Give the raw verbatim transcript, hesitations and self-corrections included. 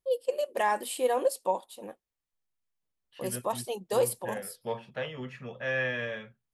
equilibrado, tirando o esporte, né? O Tirando o esporte tem dois esporte, é, o pontos. esporte tá em último. É,